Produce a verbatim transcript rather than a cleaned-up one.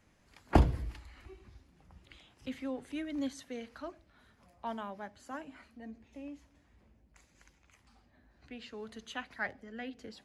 If you're viewing this vehicle on our website, then please be sure to check out the latest